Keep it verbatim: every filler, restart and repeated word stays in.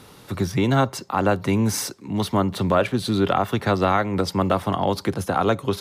gesehen hat. Allerdings muss man zum Beispiel zu Südafrika sagen, dass man davon ausgeht, dass der allergrößte